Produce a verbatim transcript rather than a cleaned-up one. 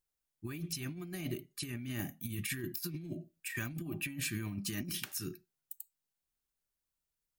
为节目内的界面以至字幕全部均使用简体字。